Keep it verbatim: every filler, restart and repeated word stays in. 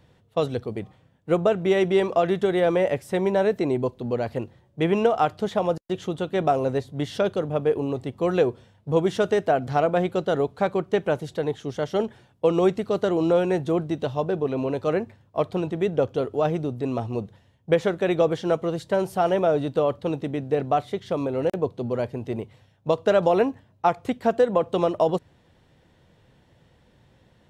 ফজলে কবির। রোববার বিআইবিএম অডিটোরিয়ামে এক সেমিনারে তিনি বক্তব্য রাখেন। বিভিন্ন আর্থসামাজিক সূচকে বাংলাদেশ বিস্ময়করভাবে উন্নতি করলেও ভবিষ্যতে তার ধারাবাহিকতা রক্ষা করতে প্রাতিষ্ঠানিক সুশাসন ও নৈতিকতার উন্নয়নে জোর দিতে হবে বলে মনে করেন অর্থনীতিবিদ ডক্টর ওয়াহিদ উদ্দিন মাহমুদ। বেসরকারি গবেষণা প্রতিষ্ঠান সানেম আয়োজিত অর্থনীতিবিদদের বার্ষিক সম্মেলনে বক্তব্য রাখেন তিনি। বক্তারা বলেন, আর্থিক খাতের বর্তমান অবস্থা